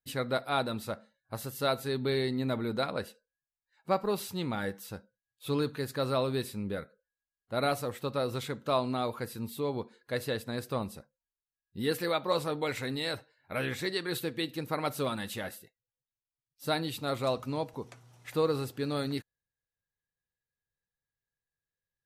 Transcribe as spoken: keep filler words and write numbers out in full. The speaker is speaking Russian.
Ричарда Адамса ассоциации бы не наблюдалось? Вопрос снимается, с улыбкой сказал Вессенберг. Тарасов что-то зашептал на ухо Сенцову, косясь на эстонца. «Если вопросов больше нет, разрешите приступить к информационной части». Санич нажал кнопку, шторы за спиной у них